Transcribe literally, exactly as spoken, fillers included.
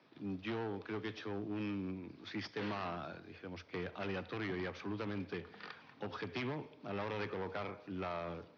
Yo creo que he hecho un sistema, digamos que aleatorio y absolutamente objetivo a la hora de colocar la